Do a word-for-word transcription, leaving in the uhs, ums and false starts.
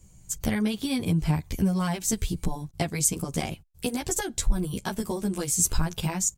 that are making an impact in the lives of people every single day. In episode twenty of the Golden Voices podcast,